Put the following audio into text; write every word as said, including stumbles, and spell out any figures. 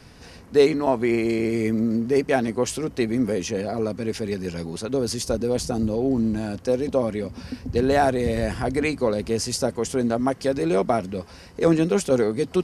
dei nuovi dei piani costruttivi invece alla periferia di Ragusa, dove si sta devastando un territorio delle aree agricole che si sta costruendo a macchia di leopardo e un centro storico che